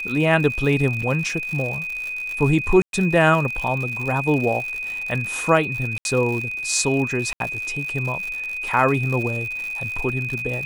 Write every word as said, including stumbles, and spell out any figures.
But Leander played him one trick more, for he pushed him down upon the gravel walk and frightened him so that the soldiers had to take him up, carry him away, and put him to bed.